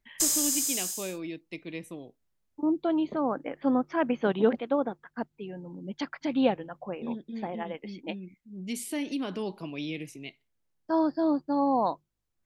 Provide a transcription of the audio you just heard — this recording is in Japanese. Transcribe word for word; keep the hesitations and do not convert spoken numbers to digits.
正直な声を言ってくれそ本当にそうで、そのサービスを利用してどうだったかっていうのもめちゃくちゃリアルなう。声をうんうん伝えられるしね。うんうんうん。実際今どうかも言えるしね。そうそうそう。